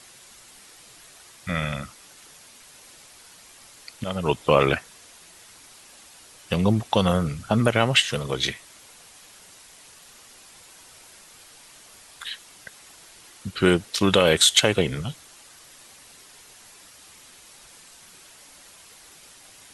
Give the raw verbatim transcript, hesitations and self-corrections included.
음, 나는 로또 할래. 연금 복권은 한 달에 한 번씩 주는 거지. 그, 둘 다 액수 차이가 있나?